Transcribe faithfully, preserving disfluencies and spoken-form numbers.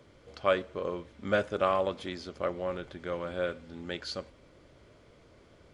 type of methodologies if I wanted to go ahead and make some